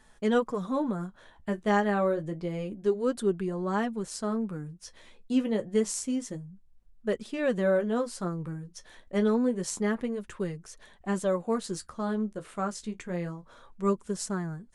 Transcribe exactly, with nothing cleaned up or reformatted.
In Oklahoma, at that hour of the day, the woods would be alive with songbirds, even at this season. But here there are no songbirds, and only the snapping of twigs, as our horses climbed the frosty trail, broke the silence.